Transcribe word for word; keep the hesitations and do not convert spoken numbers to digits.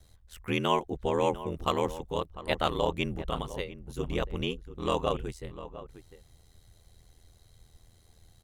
স্ক্ৰীনৰ ওপৰৰ সোঁফালৰ চুকত এটা লগ-ইন বুটাম আছে যদি আপুনি লগ আউট হৈছে।